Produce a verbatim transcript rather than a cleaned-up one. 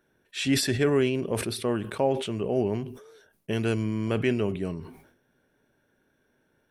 She is the heroine of the story "Cult on the Owen" in the Mabinogion.